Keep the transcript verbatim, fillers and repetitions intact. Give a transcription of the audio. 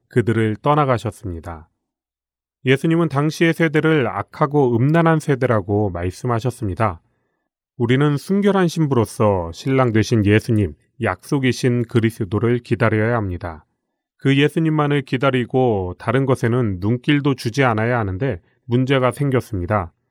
그들을 떠나가셨습니다. 예수님은 당시의 세대를 악하고 음란한 세대라고 말씀하셨습니다. 우리는 순결한 신부로서 신랑 되신 예수님, 약속이신 그리스도를 기다려야 합니다. 그 예수님만을 기다리고 다른 것에는 눈길도 주지 않아야 하는데 문제가 생겼습니다.